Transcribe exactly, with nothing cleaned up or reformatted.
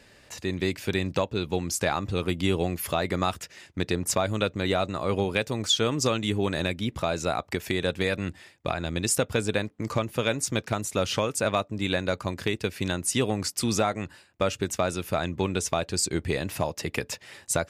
Den Weg für den Doppelwumms der Ampelregierung freigemacht. Mit dem zweihundert Milliarden Euro Rettungsschirm sollen die hohen Energiepreise abgefedert werden. Bei einer Ministerpräsidentenkonferenz mit Kanzler Scholz erwarten die Länder konkrete Finanzierungszusagen, beispielsweise für ein bundesweites Ö P N V-Ticket, sagt